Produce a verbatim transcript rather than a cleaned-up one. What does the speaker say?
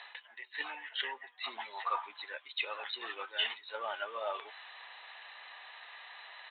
ndetse n'umuco wo gutinyuka kugira icyo ababyeyi baganiriza abana babo